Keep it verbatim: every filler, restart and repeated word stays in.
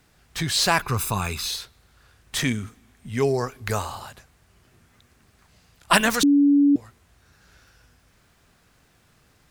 to sacrifice to your God. I never saw it before.